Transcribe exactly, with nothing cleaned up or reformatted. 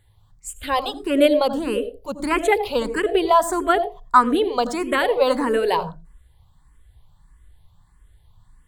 स्थानिक केनेलमध्ये कुत्र्याच्या खेळकर पिल्लासोबत आम्ही मजेदार वेळ घालवला.